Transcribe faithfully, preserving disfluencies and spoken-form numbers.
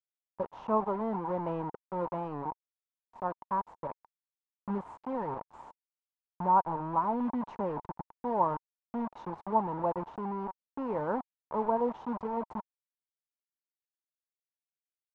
but Chauvelin remained urbane, sarcastic, mysterious. Not a line betrayed to the poor, anxious woman whether she need fear or whether she dared to